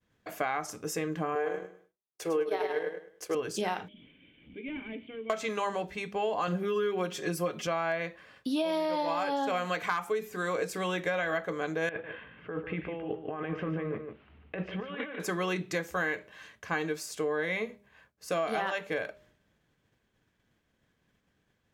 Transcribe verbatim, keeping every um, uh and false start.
fast at the same time. It's really yeah. weird. It's really strange. Yeah. But yeah, I started watching Normal People on Hulu, which is what Jai yeah. wanted to watch. So I'm like halfway through. It's really good. I recommend it for people wanting something. It's really good. It's a really different kind of story. So yeah. I like it.